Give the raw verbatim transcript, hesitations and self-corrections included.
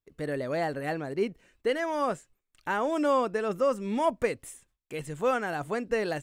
pero le voy al Real Madrid. Tenemos a uno de los dos Mopeds que se fueron a la fuente de la